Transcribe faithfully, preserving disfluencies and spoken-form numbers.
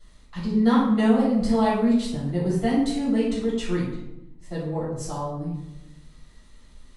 "I did not know it until I reached them, and it was then too late to retreat," said Wharton solemnly.